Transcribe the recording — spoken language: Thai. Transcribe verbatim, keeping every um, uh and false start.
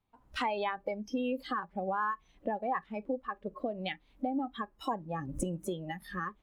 พยายามเต็มที่ค่ะเพราะว่าเราก็อยากให้ผู้พักทุกคนเนี่ยได้มาพักผ่อนอย่างจริงๆนะคะ